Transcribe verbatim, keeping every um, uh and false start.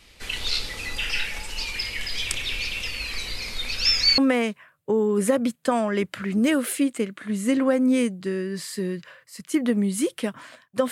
Mais aux habitants les plus néophytes et les plus éloignés de ce, ce type de musique, d'en